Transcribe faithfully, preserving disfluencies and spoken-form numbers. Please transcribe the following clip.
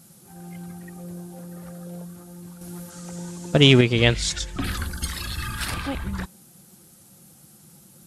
What are you weak against?